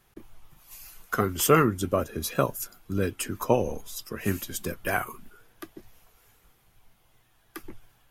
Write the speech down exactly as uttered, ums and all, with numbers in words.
Concerns about his health led to calls for him to step down.